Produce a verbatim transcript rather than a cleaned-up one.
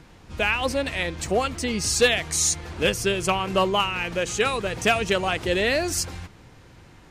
two thousand twenty-six. This is On the Line, the show that tells you like it is.